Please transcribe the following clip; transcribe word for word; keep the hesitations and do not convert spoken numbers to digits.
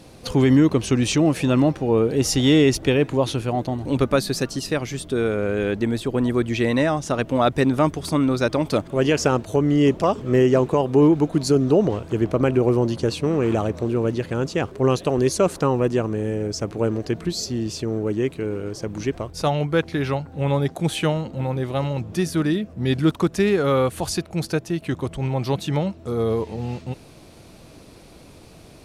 Trouver mieux comme solution finalement pour essayer et espérer pouvoir se faire entendre. On ne peut pas se satisfaire juste euh, des mesures au niveau du G N R, ça répond à à peine vingt pour cent de nos attentes. On va dire que c'est un premier pas, mais il y a encore beau, beaucoup de zones d'ombre. Il y avait pas mal de revendications et il a répondu on va dire qu'à un tiers. Pour l'instant on est soft hein, on va dire, mais ça pourrait monter plus si, si on voyait que ça bougeait pas. Ça embête les gens, on en est conscient, on en est vraiment désolé, mais de l'autre côté, euh, force est de constater que quand on demande gentiment, euh, on, on